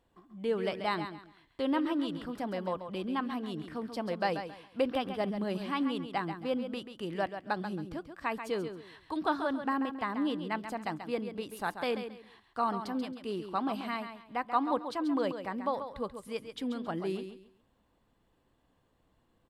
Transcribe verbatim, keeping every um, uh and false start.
Điều lệ Đảng. Từ năm hai nghìn không trăm mười một đến năm hai nghìn không trăm mười bảy, bên cạnh gần mười hai nghìn đảng viên bị kỷ luật bằng hình thức khai trừ, cũng có hơn ba mươi tám nghìn năm trăm đảng viên bị xóa tên. Còn trong nhiệm kỳ khóa mười hai đã có một trăm mười cán bộ thuộc diện Trung ương quản lý.